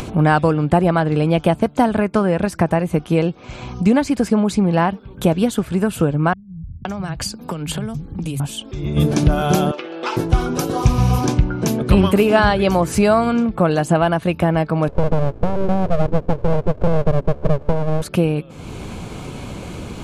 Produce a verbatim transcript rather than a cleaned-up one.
una voluntaria madrileña que acepta el reto de rescatar a Ezequiel de una situación muy similar que había sufrido su hermano Max con solo diez años. Intriga y emoción con la sabana africana como que